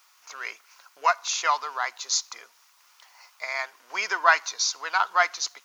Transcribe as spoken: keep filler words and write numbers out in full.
three. What shall the righteous do? And we the righteous, we're not righteous because